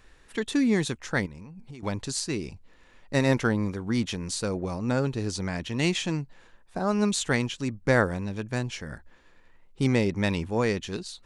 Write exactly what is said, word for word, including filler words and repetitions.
After two years of training, he went to sea, and entering the regions so well known to his imagination, found them strangely barren of adventure. He made many voyages,